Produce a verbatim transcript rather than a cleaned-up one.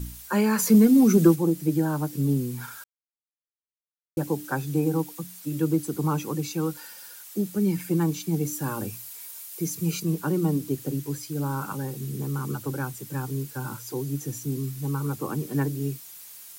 A já si nemůžu dovolit vydělávat míň. Jako každý rok od té doby, co Tomáš odešel, úplně finančně vysály. Ty směšný alimenty, který posílá, ale nemám na to brát si právníka a soudit se s ním, nemám na to ani energii.